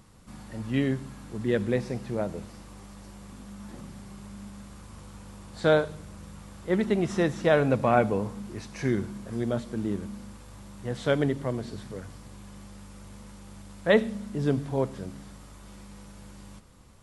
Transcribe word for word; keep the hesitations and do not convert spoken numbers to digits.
and you will be a blessing to others. So everything he says here in the Bible is true, and we must believe it. He has so many promises for us. Faith is important.